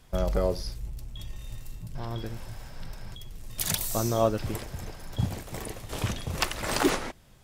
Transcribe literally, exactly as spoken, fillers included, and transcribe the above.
يعطي ما ادري انا غادر فيه.